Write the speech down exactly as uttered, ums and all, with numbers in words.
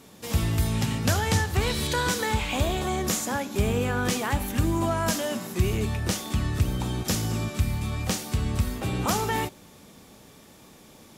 Når jeg vifter med halen, så jager jeg fluerne væk. Og hvad